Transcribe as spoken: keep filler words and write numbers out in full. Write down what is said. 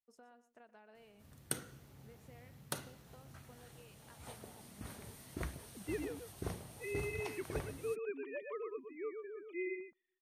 cosas, tratar de, de ser justos con lo que hacemos.